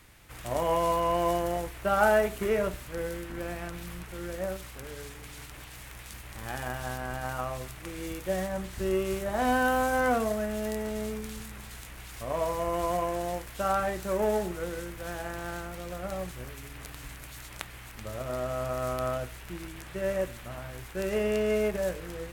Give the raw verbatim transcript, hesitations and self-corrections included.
Of thy kilter and caresser, how sweet and see our way. Of thy toller that I love thee, but she did my fate away.